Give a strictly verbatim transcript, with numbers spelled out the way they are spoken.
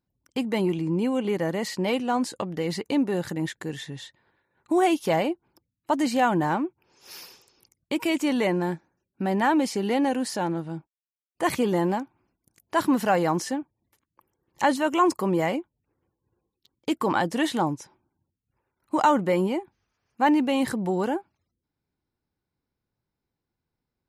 Ik ben jullie nieuwe lerares Nederlands op deze inburgeringscursus. Hoe heet jij? Wat is jouw naam? Ik heet Jelena. Mijn naam is Jelena Rusanova. Dag Jelena. Dag mevrouw Jansen. Uit welk land kom jij? Ik kom uit Rusland. Hoe oud ben je? Wanneer ben je geboren?